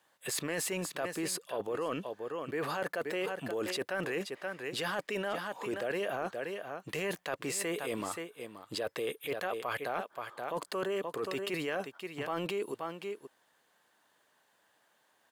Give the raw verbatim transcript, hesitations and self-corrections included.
smashing ᱛᱟᱹᱯᱤᱥ ᱚᱵᱚᱨᱚᱱ ᱵᱮᱵᱚᱦᱟᱨ ᱠᱟᱛᱮ ᱵᱚᱞ ᱪᱮᱛᱟᱱ ᱨᱮ ᱡᱟᱦᱟᱸ ᱛᱤᱱᱟᱹᱜ ᱦᱩᱭ ᱫᱟᱲᱮᱭᱟᱜᱼᱟ ᱰᱷᱮᱨ ᱛᱟᱹᱯᱤᱥᱮ ᱮᱢᱟ ᱡᱟᱛᱮ ᱮᱴᱟᱜ ᱯᱟᱦᱴᱟ ᱚᱠᱛᱚ ᱨᱮ ᱯᱨᱚᱛᱤᱠᱨᱤᱭᱟ ᱵᱟᱝᱜᱮ